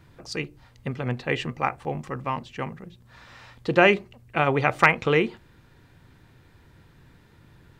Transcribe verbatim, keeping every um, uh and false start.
It's the implementation platform for advanced geometries. Today uh, we have Frank Lee.